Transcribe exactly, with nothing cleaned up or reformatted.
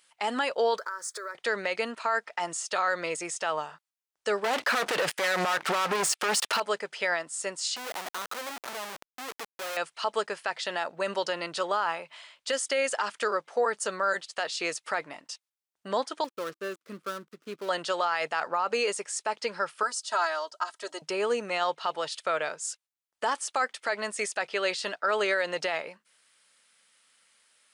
and my old-ass director Megan Park and star Maisie Stella. The red carpet affair marked Robbie's first public appearance since she and Aquaman put on a cute display of public affection at Wimbledon in July, just days after reports emerged that she is pregnant. Multiple sources confirmed to People in July that Robbie is expecting her first child after the Daily Mail published photos. That sparked pregnancy speculation earlier in the day.